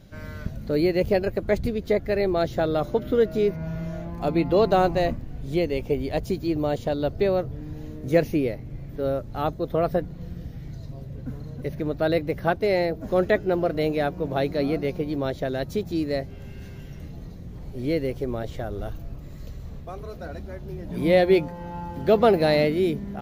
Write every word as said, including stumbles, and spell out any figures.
तो ये देखें, अंडर कैपेसिटी भी चेक करें, माशाल्लाह खूबसूरत चीज़। अभी दो दांत है, ये देखें जी, अच्छी चीज़ माशाल्लाह, प्योर जर्सी है। तो आपको थोड़ा सा इसके मुतालिक दिखाते हैं, कॉन्टेक्ट नंबर देंगे आपको भाई का। ये देखें जी माशाल्लाह अच्छी चीज़ है, ये देखें माशाल्लाह। ये अभी गबन गाय है जी।